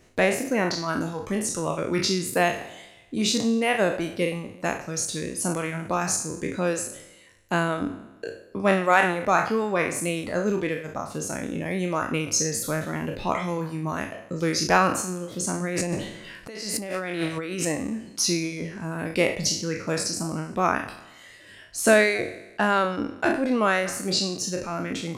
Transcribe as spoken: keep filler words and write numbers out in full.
basically undermine the whole principle of it, which is that you should never be getting that close to somebody on a bicycle, because um, when riding your bike, you always need a little bit of a buffer zone. You know, you might need to swerve around a pothole, you might lose your balance a little for some reason. There's just never any reason to uh, get particularly close to someone on a bike. So um, I put in my submission to the Parliamentary